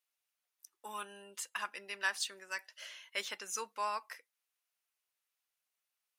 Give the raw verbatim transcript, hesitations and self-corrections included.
und habe in dem Livestream gesagt, hey, ich hätte so Bock,